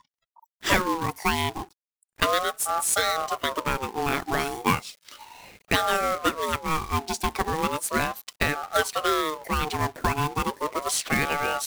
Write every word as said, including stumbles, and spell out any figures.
Harry replied, I mean, it's insane to think about it that way. I know that we have uh, just a couple of minutes left. Um, yesterday, Grandma reported that a group of astronomers